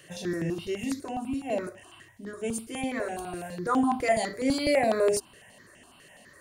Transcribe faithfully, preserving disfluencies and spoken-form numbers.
Je, j'ai juste envie euh, de rester euh, dans mon canapé, euh,